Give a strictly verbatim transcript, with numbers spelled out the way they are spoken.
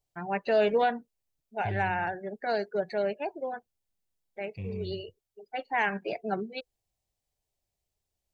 ở ngoài trời luôn, gọi là Ừ. giếng trời cửa trời hết luôn. Đấy Ừ. thì khách hàng tiện ngắm